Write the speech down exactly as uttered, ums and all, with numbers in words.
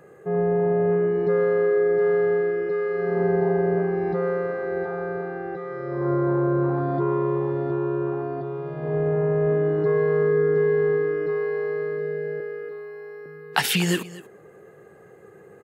I feel it.